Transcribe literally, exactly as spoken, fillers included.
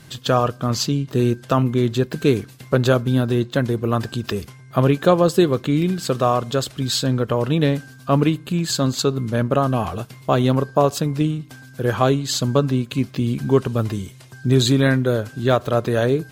'ਚ ਚਾਰ ਕਾਂਸੀ ਤੇ ਤਮਗੇ ਜਿੱਤ ਕੇ ਪੰਜਾਬੀਆਂ ਦੇ ਝੰਡੇ ਬੁਲੰਦ ਕੀਤੇ। ਅਮਰੀਕਾ ਵਸਦੇ ਵਕੀਲ ਸਰਦਾਰ ਜਸਪ੍ਰੀਤ ਸਿੰਘ ਅਟਾਰਨੀ ਨੇ ਅਮਰੀਕੀ ਸੰਸਦ ਮੈਂਬਰਾਂ ਨਾਲ ਭਾਈ ਅਮਰਪਾਲ ਸਿੰਘ ਦੀ ਰਿਹਾਈ ਸੰਬੰਧੀ ਕੀਤੀ ਗੁੱਟਬੰਦੀ। ਨਿਊਜ਼ੀਲੈਂਡ ਯਾਤਰਾ ਤੇ ਆਏ